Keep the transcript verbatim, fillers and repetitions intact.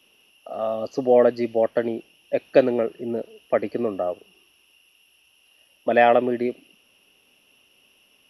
Zoology, botany ഒക്കെ നിങ്ങൾ ഇന്ന് പഠിക്കുന്നുണ്ടാകും. മലയാളം മീഡിയം